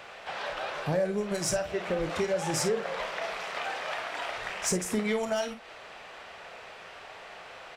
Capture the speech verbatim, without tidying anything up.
¿Hay algún mensaje que me quieras decir? ¿Se extinguió un alma?